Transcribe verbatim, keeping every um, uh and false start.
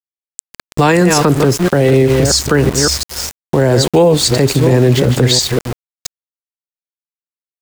Lions hunt their prey with sprints, whereas wolves take advantage of their speed.